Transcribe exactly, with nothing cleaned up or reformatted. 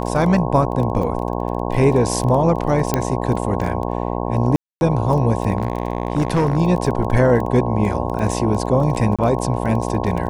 Simon bought them both, paid as small a price as he could for them, and leaving them home with him, he told Nina to prepare a good meal as he was going to invite some friends to dinner.